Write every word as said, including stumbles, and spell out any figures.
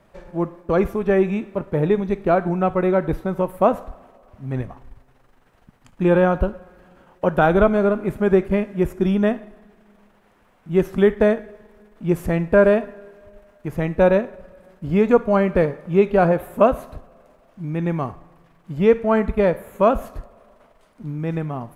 वो ट्वाइस हो जाएगी, पर पहले मुझे क्या ढूंढना पड़ेगा, distance of first minima. Clear है यहाँ तक? और डायग्राम में अगर हम इसमें देखें, ये स्क्रीन है, ये स्लिट है, ये सेंटर है, ये सेंटर है, ये जो पॉइंट है ये क्या है, फर्स्ट मिनिमा, ये पॉइंट क्या है, फर्स्ट मिनिमा,